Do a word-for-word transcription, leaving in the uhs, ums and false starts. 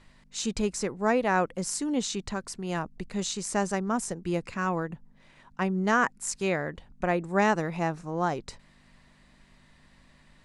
She takes it right out as soon as she tucks me up because she says I mustn't be a coward. I'm not scared, but I'd rather have the light.